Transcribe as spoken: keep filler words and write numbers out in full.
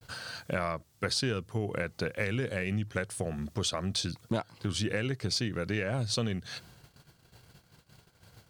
er baseret på, at alle er inde i platformen på samme tid. Ja. Det vil sige, at alle kan se, hvad det er. Sådan en